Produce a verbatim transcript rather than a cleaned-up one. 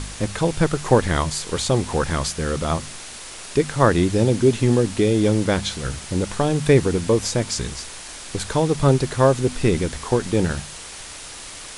At Culpeper Courthouse, or some courthouse thereabout, Dick Hardy, then a good-humored, gay young bachelor, and the prime favorite of both sexes, was called upon to carve the pig at the court dinner.